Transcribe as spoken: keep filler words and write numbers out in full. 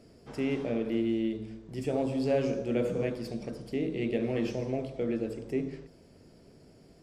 Euh, les différents usages de la forêt qui sont pratiqués et également les changements qui peuvent les affecter.